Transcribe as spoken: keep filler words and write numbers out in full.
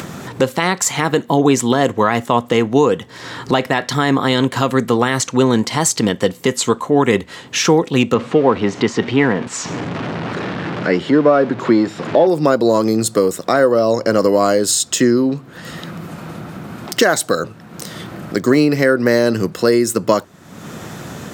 The facts haven't always led where I thought they would, like that time I uncovered the last will and testament that Fitz recorded shortly before his disappearance. I hereby bequeath all of my belongings, both I R L and otherwise, to Jasper, the green-haired man who plays the buck.